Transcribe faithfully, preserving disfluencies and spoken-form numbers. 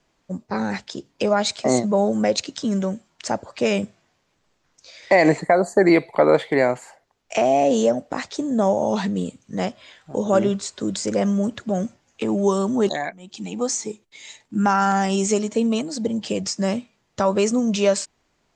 Um parque, eu acho que esse bom Magic Kingdom. Sabe por quê? É, nesse caso seria por causa das crianças. É, e é um parque enorme, né? O Uhum. Hollywood Studios, ele é muito bom. Eu amo ele É, também, que nem você. Mas ele tem menos brinquedos, né? Talvez num dia